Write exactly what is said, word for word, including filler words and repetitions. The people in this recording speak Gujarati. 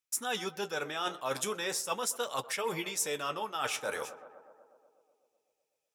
ના યુદ્ધ દરમિયાન અર્જુને સમસ્ત અક્ષૌહિણી સેનાનો નાશ કર્યો.